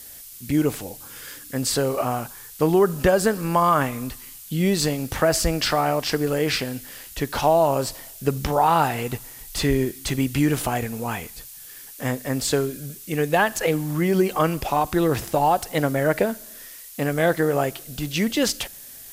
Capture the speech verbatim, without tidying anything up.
beautiful. And so uh, the Lord doesn't mind using pressing trial, tribulation to cause the bride to, to be beautified in white. And, and so, you know, that's a really unpopular thought in America. In America, we're like, did you just